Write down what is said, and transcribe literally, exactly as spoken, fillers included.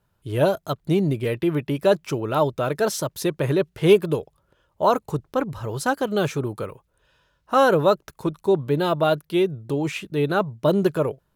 यह अपनी निगेटिविटी का चोला उतार कर सबसे पहले फेंक दो और खुद पर भरोसा करना शुरू करो। हर वक्त खुद को बिना बात के दोष देना बंद करो।